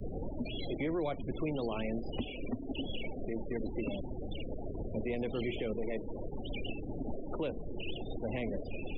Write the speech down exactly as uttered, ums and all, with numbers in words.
If you ever watch Between the Lions, you ever see that? At the end of every show, they had Cliff, the hanger.